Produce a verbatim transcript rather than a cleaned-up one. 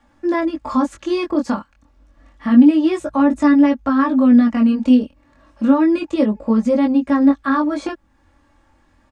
आम्दानी खस्किएको छ! हामीले यस अडचानलाई पार गर्नाका निम्ति रणनीतिहरू खोजेर निकाल्न आवश्यक।